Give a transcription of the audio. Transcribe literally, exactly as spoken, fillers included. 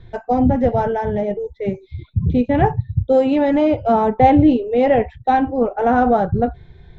कौन था? जवाहरलाल नेहरू थे, ठीक है ना। तो ये मैंने दिल्ली, मेरठ, कानपुर, इलाहाबाद,